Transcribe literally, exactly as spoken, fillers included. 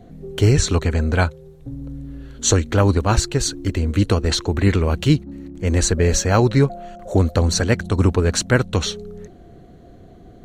¿Qué es lo que vendrá? Soy Claudio Vázquez y te invito a descubrirlo aquí, en S B S Audio, junto a un selecto grupo de expertos